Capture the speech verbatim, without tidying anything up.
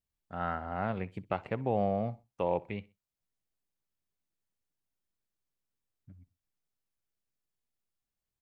Ah, Linkin Park é bom, top.